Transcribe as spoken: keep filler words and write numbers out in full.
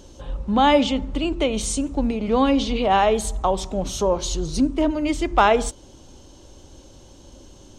Mais de trinta e cinco milhões de reais aos consórcios intermunicipais